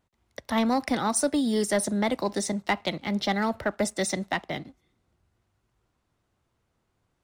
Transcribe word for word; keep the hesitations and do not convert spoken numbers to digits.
Thymol can also be used as a medical disinfectant and general-purpose disinfectant.